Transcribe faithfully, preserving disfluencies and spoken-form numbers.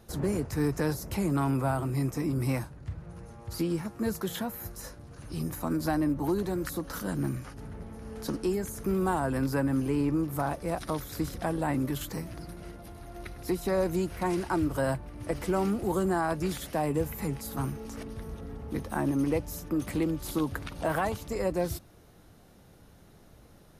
Bete, dass Kanon waren hinter ihm her. Sie hatten es geschafft, ihn von seinen Brüdern zu trennen. Zum ersten Mal in seinem Leben war er auf sich allein gestellt. Sicher wie kein anderer erklomm Urinar die steile Felswand. Mit einem letzten Klimmzug erreichte er das